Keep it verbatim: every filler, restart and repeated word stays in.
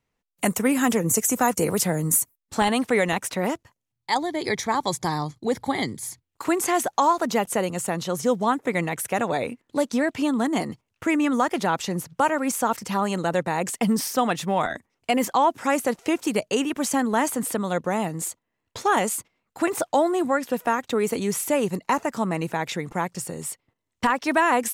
and three sixty-five day returns. Planning for your next trip? Elevate your travel style with Quince. Quince has all the jet-setting essentials you'll want for your next getaway, like European linen, premium luggage options, buttery soft Italian leather bags, and so much more. And is all priced at fifty to eighty percent less than similar brands. Plus, Quince only works with factories that use safe and ethical manufacturing practices. Pack your bags